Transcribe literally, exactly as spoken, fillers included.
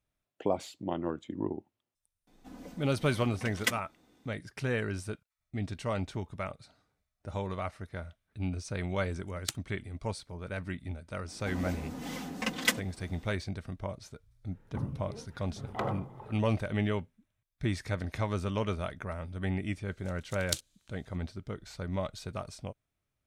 plus minority rule. I mean, I suppose one of the things that that makes clear is that, I mean, to try and talk about the whole of Africa in the same way, as it were, is completely impossible. That every, you know, there are so many things taking place in different parts that in different parts of the continent. And, and one thing, I mean, your piece, Kevin, covers a lot of that ground. I mean, Ethiopia and Eritrea don't come into the books so much, so that's not